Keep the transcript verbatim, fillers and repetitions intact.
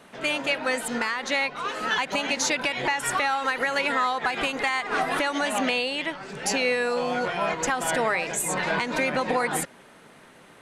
I think it was magic. I think it should get Best Film. I really hope. I think that film was made to tell stories, and Three Billboards